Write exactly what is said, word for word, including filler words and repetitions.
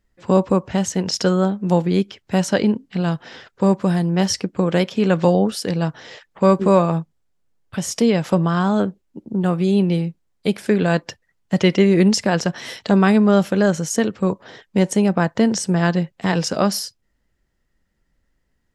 prøver på at passe ind steder, hvor vi ikke passer ind, eller prøver på at have en maske på, der ikke helt er vores, eller prøver på at præstere for meget, når vi egentlig ikke føler, at, at det er det, vi ønsker. Altså, der er mange måder at forlade sig selv på, men jeg tænker bare, at den smerte er altså også